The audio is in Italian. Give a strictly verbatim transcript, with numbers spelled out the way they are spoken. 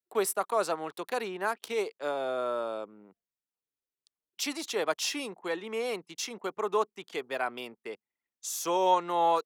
questa cosa molto carina che ehm, ci diceva cinque alimenti, cinque prodotti che veramente sono